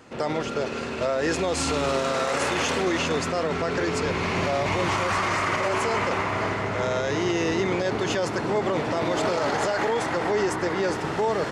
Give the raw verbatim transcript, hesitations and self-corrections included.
Потому что э, износ э, существующего старого покрытия э, больше восьмидесяти процентов. Э, и именно этот участок выбран, потому что загрузка, выезд и въезд в город